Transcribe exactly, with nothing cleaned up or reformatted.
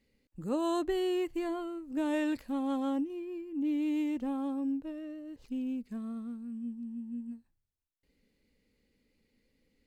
Gobeithiaf gael canu nid ambell i gan.